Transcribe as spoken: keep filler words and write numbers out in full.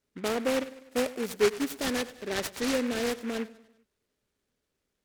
बाबर हो उझबेकिस्तानांत राष्ट्रीय नायक मान